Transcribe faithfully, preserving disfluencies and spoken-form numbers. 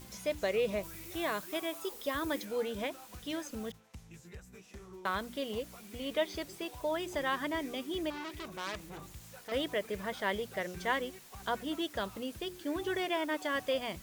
से परे है कि आखिर ऐसी क्या मजबूरी है कि उस काम के लिए लीडरशिप से कोई सराहना नहीं मिलने के बाद कई प्रतिभाशाली कर्मचारी अभी भी कंपनी से क्यों जुड़े रहना चाहते हैं।